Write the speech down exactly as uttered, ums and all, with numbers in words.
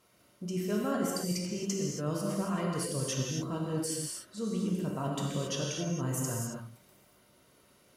Die Firma ist Mitglied im Börsenverein des Deutschen Buchhandels sowie im Verband Deutscher Tonmeister.